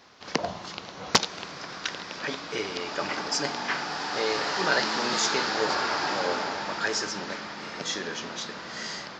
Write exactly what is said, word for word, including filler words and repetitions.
、えー、画面ですね、えー、今ね模擬試験の解説もね終了しまして、